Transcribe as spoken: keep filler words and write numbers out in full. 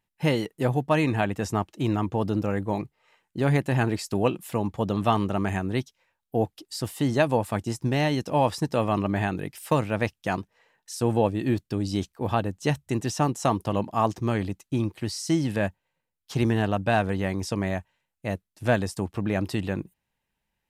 Hej, jag hoppar in här lite snabbt innan podden drar igång. Jag heter Henrik Ståhl från podden Vandra med Henrik och Sofia var faktiskt med i ett avsnitt av Vandra med Henrik förra veckan. Så var vi ute och gick och hade ett jätteintressant samtal om allt möjligt inklusive kriminella bävergäng som är ett väldigt stort problem tydligen